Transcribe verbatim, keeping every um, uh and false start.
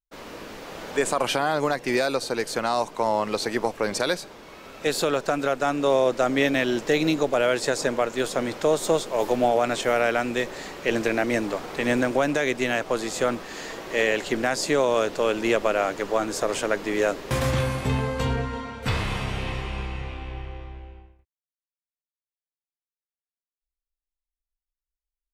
¿Desarrollarán alguna actividad los seleccionados con los equipos provinciales? Eso lo están tratando también el técnico para ver si hacen partidos amistosos o cómo van a llevar adelante el entrenamiento, teniendo en cuenta que tiene a disposición eh, el gimnasio todo el día para que puedan desarrollar la actividad.